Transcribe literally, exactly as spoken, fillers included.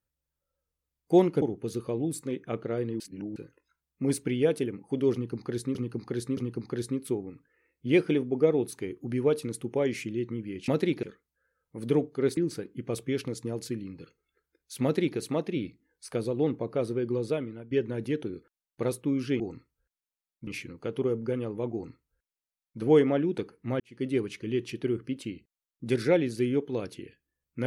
Конкуру по захолустной окраинной улице. Мы с приятелем, художником-краснижником Краснижником Краснецовым, ехали в Богородское убивать наступающий летний вечер. Смотри-ка. Вдруг красился и поспешно снял цилиндр. «Смотри-ка, смотри», — сказал он, показывая глазами на бедно одетую, простую женщину, которую обгонял вагон. Двое малюток, мальчик и девочка лет четырех-пяти, держались за ее платье.